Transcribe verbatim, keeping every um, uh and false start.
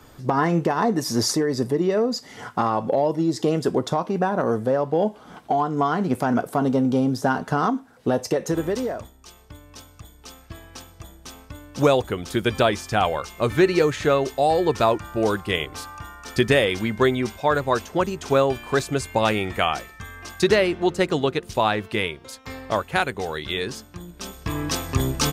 buying guide. This is a series of videos. Uh, all these games that we're talking about are available online. You can find them at fun again games dot com. Let's get to the video. Welcome to the Dice Tower, a video show all about board games. Today, we bring you part of our twenty twelve Christmas buying guide. Today, we'll take a look at five games. Our category is